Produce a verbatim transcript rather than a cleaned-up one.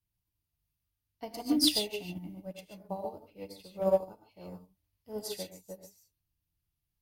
A demonstration in which a ball appears to roll uphill illustrates this.